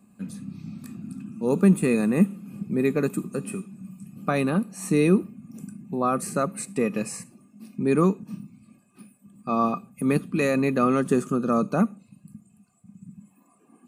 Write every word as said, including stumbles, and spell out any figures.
Open చేయగానే మీరు ఇక్కడ చూడొచ్చు పైన సేవ్ వాట్సాప్ స్టేటస్. మీరు ఎంఎక్స్ ప్లేయర్ని డౌన్లోడ్ చేసుకున్న తర్వాత